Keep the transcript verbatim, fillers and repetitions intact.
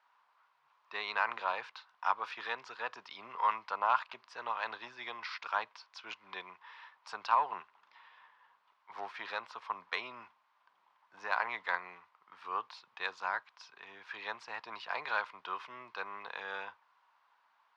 der ihn angreift, aber Firenze rettet ihn und danach gibt es ja noch einen riesigen Streit zwischen den Zentauren, wo Firenze von Bane sehr angegangen wird, der sagt, äh, Firenze hätte nicht eingreifen dürfen, denn äh,